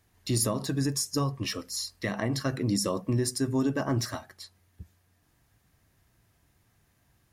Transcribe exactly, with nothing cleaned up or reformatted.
Die Sorte besitzt Sortenschutz, der Eintrag in die Sortenliste wurde beantragt.